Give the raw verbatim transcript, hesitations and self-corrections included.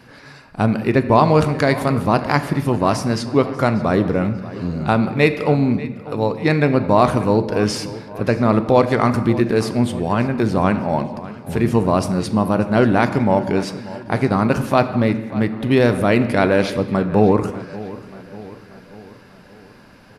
Um, het ek baie mooi gaan kyk van wat ek vir die volwassenes ook kan bybring. Um, net om, wel, een ding wat baie gewild is, wat ek nou al 'n paar keer aangebied het, is ons wine and design aand vir die volwassenes, maar wat dit nou lekker maak is, ek het hande gevat met, met twee wijnkellers wat my borg,